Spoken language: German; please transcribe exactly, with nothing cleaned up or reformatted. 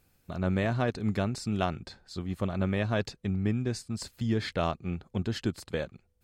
Von einer Mehrheit im ganzen Land sowie von einer Mehrheit in mindestens vier Staaten unterstützt werden.